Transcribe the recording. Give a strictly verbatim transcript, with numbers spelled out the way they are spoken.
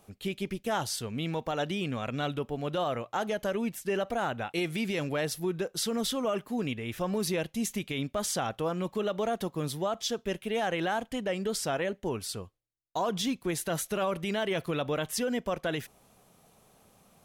Kiki Picasso, Mimmo Paladino, Arnaldo Pomodoro, Agatha Ruiz de la Prada e Vivienne Westwood sono solo alcuni dei famosi artisti che in passato hanno collaborato con Swatch per creare l'arte da indossare al polso. Oggi questa straordinaria collaborazione porta le